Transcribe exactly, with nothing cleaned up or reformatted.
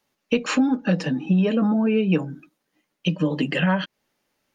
Ik fûn it in hiele moaie jûn, ik wol dy graach.